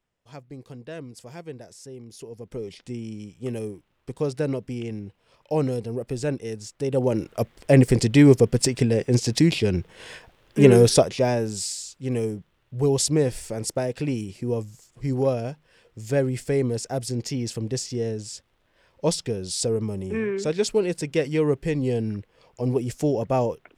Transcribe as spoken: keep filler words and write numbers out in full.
have been condemned for having that same sort of approach. The, you know, because they're not being honoured and represented, they don't want a, anything to do with a particular institution, you mm. know, such as, you know, Will Smith and Spike Lee, who are who were very famous absentees from this year's Oscars ceremony. Mm. So I just wanted to get your opinion on what you thought about